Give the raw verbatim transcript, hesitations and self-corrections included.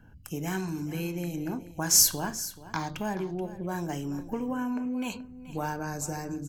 era mu mbeera eno Wasswa atwalibwa okuba nga ye mukulu wa munne gw'aba azaalidde.